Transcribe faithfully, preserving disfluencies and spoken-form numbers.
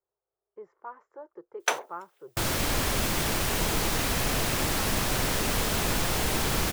It's faster to take the bus to